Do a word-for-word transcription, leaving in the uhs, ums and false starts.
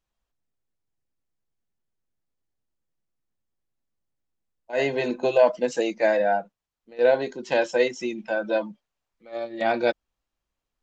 भाई बिल्कुल आपने सही कहा यार। मेरा भी कुछ ऐसा ही सीन था जब मैं यहाँ घर